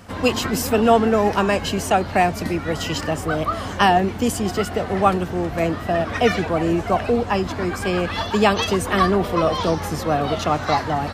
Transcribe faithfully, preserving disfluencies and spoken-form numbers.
Which was phenomenal and makes you so proud to be British, doesn't it? Um, this is just a wonderful event for everybody. You've got all age groups here, the youngsters and an awful lot of dogs as well, which I quite like.